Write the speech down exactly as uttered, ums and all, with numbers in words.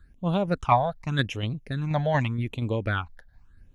We'll have a talk and a drink, and in the morning you can go back.